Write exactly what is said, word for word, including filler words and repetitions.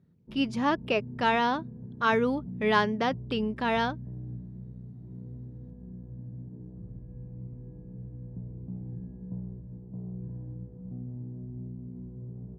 কিঝাক্কেকাৰা আৰু ৰাণ্ডাট্টিংকাৰা